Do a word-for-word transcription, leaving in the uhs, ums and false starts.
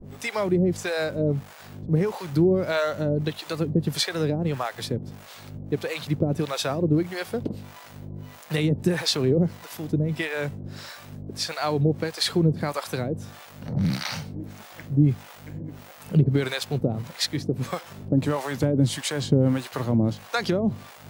Timo die heeft uh, uh, heel goed door uh, uh, dat, je, dat, dat je verschillende radiomakers hebt. Je hebt er eentje die praat heel nasaal, dat doe ik nu even. Nee, je hebt, uh, sorry hoor, dat voelt in één keer... Uh, het is een oude mop, hè. Het is groen, het gaat achteruit. Die. En die gebeurde net spontaan, excuus daarvoor. Dankjewel voor je tijd en succes uh, met je programma's. Dankjewel.